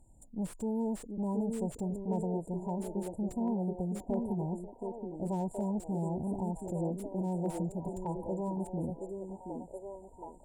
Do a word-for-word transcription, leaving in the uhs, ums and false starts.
Mysterious warning systems mothering the house is continually being spoken of, as I found now and afterwards when I listened to the talk around me.